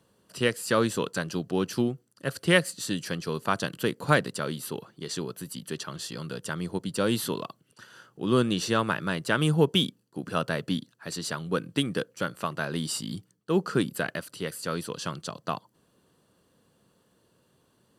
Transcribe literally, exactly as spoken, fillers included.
F T X 交易所赞助播出。F T X 是全球发展最快的交易所，也是我自己最常使用的加密货币交易所了。无论你是要买卖加密货币、股票代币，还是想稳定的赚放贷利息，都可以在 F T X 交易所上找到。